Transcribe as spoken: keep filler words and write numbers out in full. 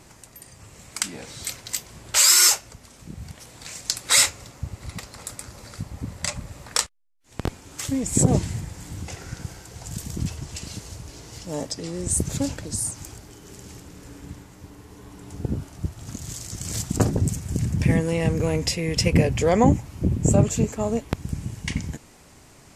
Yes. So, that is the front piece. Apparently I'm going to take a Dremel, is that what you called it?